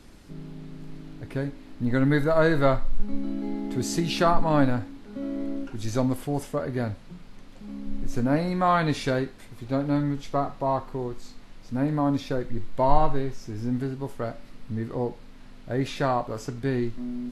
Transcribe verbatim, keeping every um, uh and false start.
Okay, and you're going to move that over to a C sharp minor, which is on the fourth fret again. It's an A minor shape. If you don't know much about bar chords, it's an A minor shape. You bar this, this is invisible fret, move it up, A sharp, that's a B,